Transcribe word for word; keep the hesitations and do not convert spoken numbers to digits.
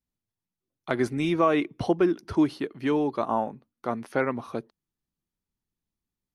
Agus ní bhfaigh pobal tuaithe bheoga ann gan feirmeacha